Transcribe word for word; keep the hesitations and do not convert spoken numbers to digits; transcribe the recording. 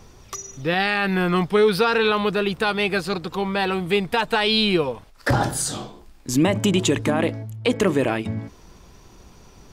Dan, non puoi usare la modalità Megazord con me, l'ho inventata io. Cazzo! Smetti di cercare e troverai.